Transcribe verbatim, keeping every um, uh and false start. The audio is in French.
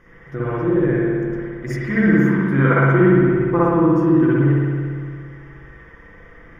Est-ce que le foot actuel n'est pas volontiers terminé?